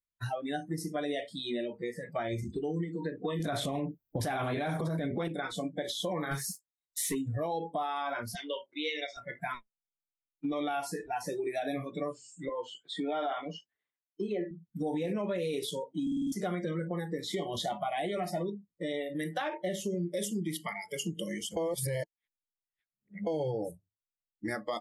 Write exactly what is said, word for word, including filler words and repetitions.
las avenidas principales de aquí, de lo que es el país, y tú lo único que encuentras son, o sea, la mayoría de las cosas que encuentras son personas sin ropa, lanzando piedras, afectando la, la seguridad de nosotros los ciudadanos, y el gobierno ve eso y básicamente no le pone atención. O sea, para ellos la salud eh, mental es un, es un disparate, es un tollo. O sea, oh, me, apa-